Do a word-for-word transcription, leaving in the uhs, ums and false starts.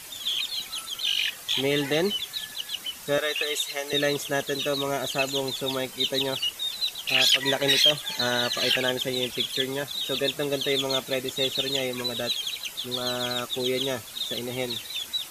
Male din. Pero ito is henny lines natin to mga asabong. So makikita nyo uh, paglaki nito. Uh, pakita namin sa inyo yung picture nya. So ganitong ganito yung mga predecessor nya, yung mga dat, mga kuya nya sa inahin.